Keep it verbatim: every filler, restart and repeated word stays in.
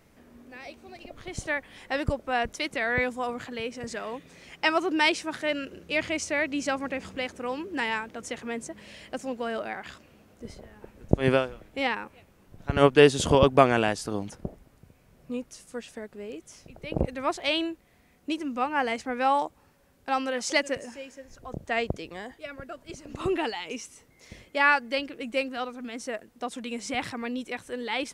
Nou, ik, vond, ik heb gisteren heb ik op uh, Twitter er heel veel over gelezen en zo. En wat het meisje van gen, eergisteren, die zelfmoord heeft gepleegd, Ron, nou ja, dat zeggen mensen, dat vond ik wel heel erg. Dus, uh, dat vond je wel heel erg? Ja. Gaan er op deze school ook banga-lijsten rond? Niet voor zover ik weet. Ik denk, er was één, niet een banga-lijst, maar wel een andere sletten. Dat is altijd dingen. Ja, maar dat is een banga-lijst. Ja, denk, ik denk wel dat er mensen dat soort dingen zeggen, maar niet echt een lijst